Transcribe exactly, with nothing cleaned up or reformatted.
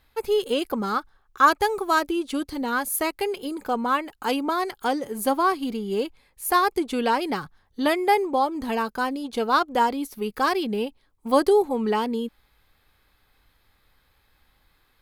માંથી એકમાં, આતંકવાદી જૂથના સેકન્ડ ઇન કમાન્ડ અયમાન અલ ઝવાહિરીએ સાત જુલાઈના લંડન બોમ્બ ધડાકાની જવાબદારી સ્વીકારીને વધુ હુમલાની